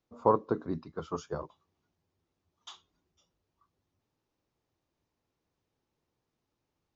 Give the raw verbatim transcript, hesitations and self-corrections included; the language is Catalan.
Forta crítica social.